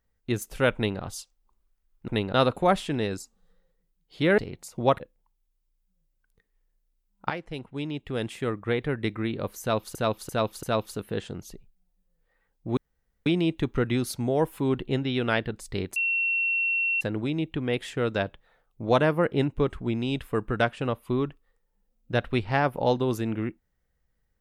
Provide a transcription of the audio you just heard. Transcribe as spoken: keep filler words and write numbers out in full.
is threatening us. Now the question is, here states what? I think we need to ensure greater degree of self self self self-sufficiency. We, we need to produce more food in the United States, and we need to make sure that whatever input we need for production of food, that we have all those ingredients